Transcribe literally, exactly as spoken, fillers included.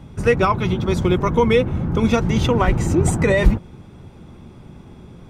legal que a gente vai escolher para comer. Então já deixa o like, se inscreve.